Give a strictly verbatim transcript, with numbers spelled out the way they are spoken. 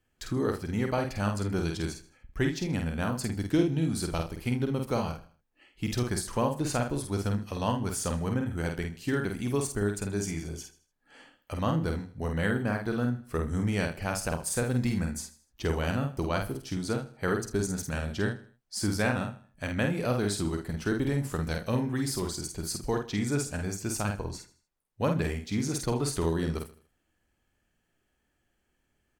tour of the nearby towns and villages, preaching and announcing the good news about the kingdom of God. He took his twelve disciples with him, along with some women who had been cured of evil spirits and diseases. Among them were Mary Magdalene, from whom he had cast out seven demons, Joanna, the wife of Chuza, Herod's business manager, Susanna, and many others who were contributing from their own resources to support Jesus and his disciples. One day, Jesus told a story in the